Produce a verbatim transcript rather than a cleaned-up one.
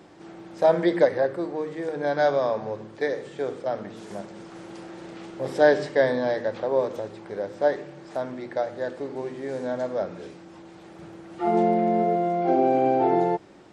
賛美歌ひゃくごじゅうななばんをもって主を賛美します。お差し支えない方はお立ちください。賛美歌ひゃくごじゅうななばんです。